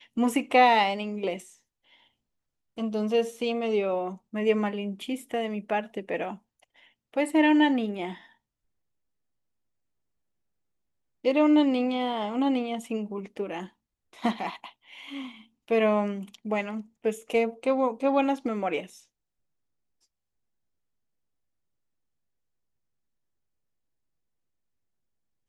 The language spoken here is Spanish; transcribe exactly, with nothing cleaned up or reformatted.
música en inglés. Entonces sí, medio, medio malinchista de mi parte, pero pues era una niña. Era una niña, una niña sin cultura. Pero mm, bueno, pues qué, qué, bu- qué buenas memorias.